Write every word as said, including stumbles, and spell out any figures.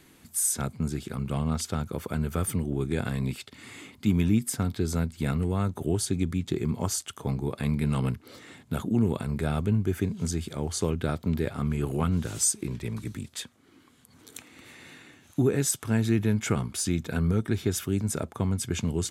hatten sich am Donnerstag auf eine Waffenruhe geeinigt. Die Miliz hatte seit Januar große Gebiete im Ostkongo eingenommen. Nach UNO-Angaben befinden sich auch Soldaten der Armee Ruandas in dem Gebiet. U S-Präsident Trump sieht ein mögliches Friedensabkommen zwischen Russland